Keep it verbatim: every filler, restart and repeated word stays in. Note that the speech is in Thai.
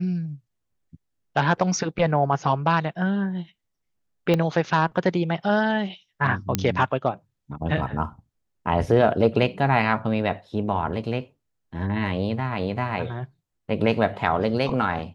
อืมแต่ถ้าต้องซื้อเปียโนมาซ้อมบ้านเนี่ยเอ้ยเปียโนไฟฟ้าก็จะดีไหมเอ้ยอ่ะอืโอเคพักไว้ม ก่อนเอาไปเออก่อนเนาะอาจจะซื้อแบบเล็กๆก็ได้ครับเขามีแบบคีย์บอร์ดเล็กๆอ่าอย่างนี้ได้อย่างนี้ได้อ่าฮะเล็กๆแบบแถวเล็กๆหน่อย